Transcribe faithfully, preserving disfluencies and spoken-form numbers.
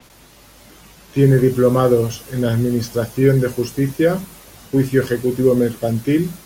Tiene diplomados en Administración de Justicia, Juicio Ejecutivo Mercantil